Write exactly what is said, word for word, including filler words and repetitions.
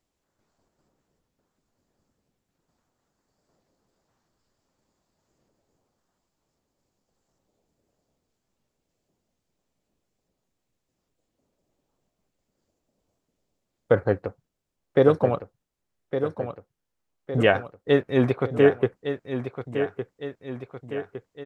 Perfecto. Pero como, Perfecto. pero como, Perfecto. Pero ya, como, el, el disco este, ya, el, el disco este, ya, el, el disco este, ya. el,